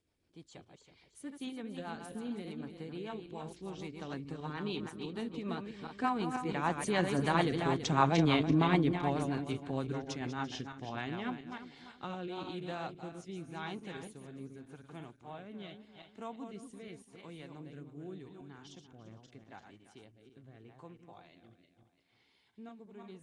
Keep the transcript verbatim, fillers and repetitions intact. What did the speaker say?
sa ciljem da snimljeni materijal posluži talentovanijim studentima kao inspiracija za dalje proučavanje manje poznatih područja našeg pojenja, ali i da kod svih zainteresovanih za crkveno pojenje probudi svest o jednom dragulju naše pojačke tradicije, velikom pojenju. Mnogobrojni